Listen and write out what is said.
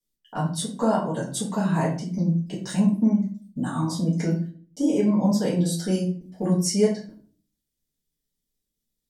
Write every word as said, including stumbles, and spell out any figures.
an Zucker oder zuckerhaltigen Getränken, Nahrungsmitteln, die eben unsere Industrie produziert.